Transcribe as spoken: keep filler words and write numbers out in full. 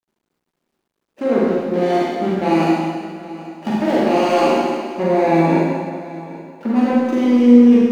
そうですね、なんか、例えば、この、友達